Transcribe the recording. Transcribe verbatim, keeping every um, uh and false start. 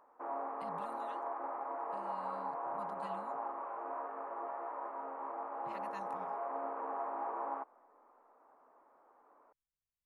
البلو هول آه ودوجالو، في حاجة تالتة بقى.